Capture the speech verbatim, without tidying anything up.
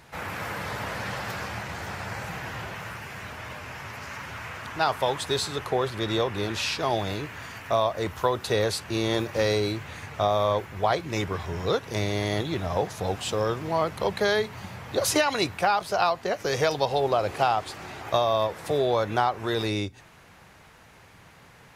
Now, folks, this is, of course, video again showing uh, a protest in a uh, white neighborhood. And, you know, folks are like, okay, you'll see how many cops are out there. That's a hell of a whole lot of cops uh, for not really